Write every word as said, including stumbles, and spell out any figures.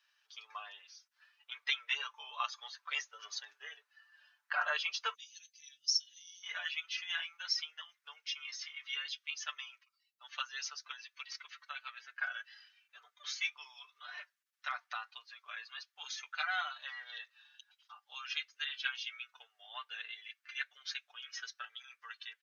um pouquinho mais, entender as consequências das ações dele, cara, a gente também era criança e a gente ainda assim não, não tinha esse viés de pensamento, não fazia essas coisas, e por isso que eu fico na cabeça, cara, eu não consigo, não é tratar todos iguais, mas, pô, se o cara, é, o jeito dele de agir me incomoda, ele cria consequências pra mim, porque,